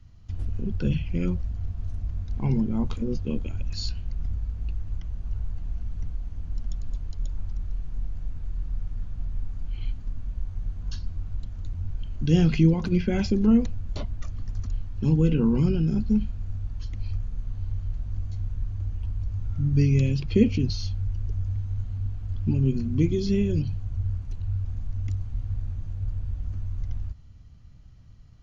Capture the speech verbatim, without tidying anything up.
What the hell? Oh my god, okay, let's go, guys. Damn, can you walk any faster, bro? No way to run or nothing? Big ass pictures. My big, big as hell.